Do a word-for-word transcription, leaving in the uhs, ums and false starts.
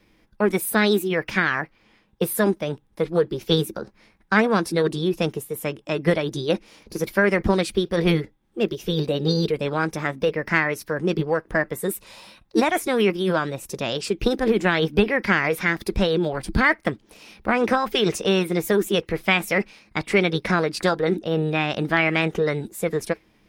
or the size of your car is something that would be feasible. I want to know, do you think is this a, a good idea? Does it further punish people who maybe feel they need or they want to have bigger cars for maybe work purposes? Let us know your view on this today. Should people who drive bigger cars have to pay more to park them? Brian Caulfield is an associate professor at Trinity College Dublin in uh, environmental and civil structure.